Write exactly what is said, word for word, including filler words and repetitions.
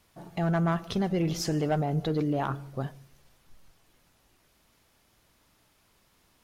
È una macchina per il sollevamento delle acque.